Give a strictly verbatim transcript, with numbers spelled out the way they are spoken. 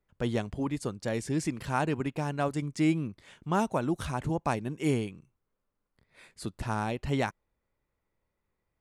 ไปยังผู้ที่สนใจซื้อสินค้าหรือบริการเราจริงๆมากกว่าลูกค้าทั่วไปนั่นเองสุดท้ายถ้าอยาก